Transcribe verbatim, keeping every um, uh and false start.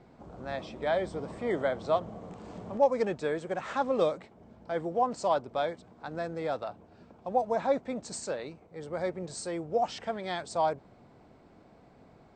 And there she goes with a few revs on. And what we're going to do is we're going to have a look over one side of the boat and then the other. And what we're hoping to see is we're hoping to see wash coming outside